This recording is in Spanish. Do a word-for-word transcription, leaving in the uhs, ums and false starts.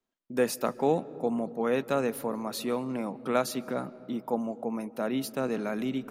Destacó como poeta de formación neoclásica y como comentarista de la lírica